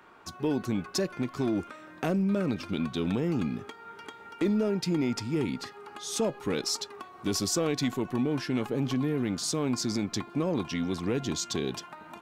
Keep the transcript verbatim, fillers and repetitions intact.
both in technical and management domain. In nineteen eighty-eight, SOPREST, the Society for Promotion of Engineering, Sciences and Technology, was registered.